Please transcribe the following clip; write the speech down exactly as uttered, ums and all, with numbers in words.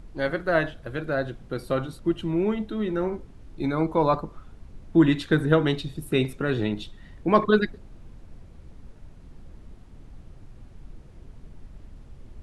É verdade, é verdade. O pessoal discute muito e não, e não coloca políticas realmente eficientes para a gente. Uma coisa que